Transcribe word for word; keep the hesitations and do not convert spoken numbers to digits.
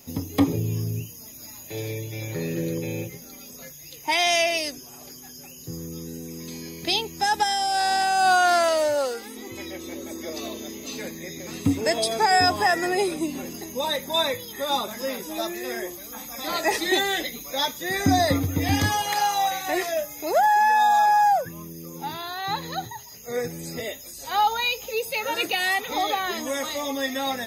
Hey, pink bubbles! The Chaparro family. Quiet, quiet, crowd, please stop cheering. Stop cheering! Stop cheering! Yeah! Woo! Uh, Earth's hits. Oh wait, can you say that again? Hold on. You were formerly known as